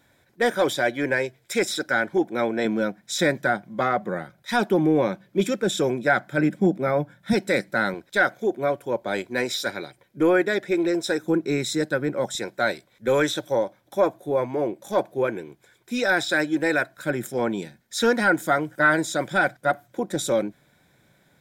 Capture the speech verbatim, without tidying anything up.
ได้เข้าสายอยู่ในเทศกาลรูปเงาในเมืองซานตาบาร์บราท้าวตัวมัวมีจุดประสงค์อยากผลิตรูปเงาให้แตกต่างจากรูปเงาทั่วไปในสหรัฐโดยได้เพ่งเล็งใส่คนเอเชียตะวันออกเฉียงใต้โดยเฉพาะครอบครัวม่งครอบครัวหนึ่งที่อาศัยอยู่ในรัฐแคลิฟอร์เนียเชิญท่านฟังการสัมภาษณ์กับพุทธศร